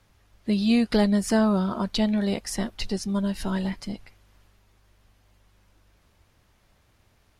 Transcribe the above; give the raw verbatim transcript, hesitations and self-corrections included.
The Euglenozoa are generally accepted as monophyletic.